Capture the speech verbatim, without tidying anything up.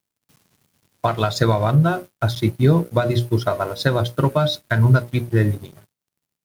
Per la seva banda, Escipió va disposar de les seves tropes en una triple línia.